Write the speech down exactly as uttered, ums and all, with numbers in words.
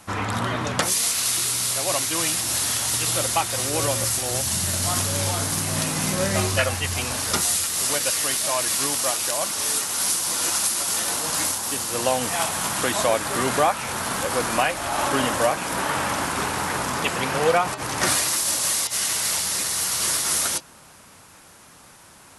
Now what I'm doing, I've just got a bucket of water on the floor that I'm dipping the Weber three-sided drill brush on. This is a long three-sided drill brush that Weber made, brilliant brush. Dip it in water.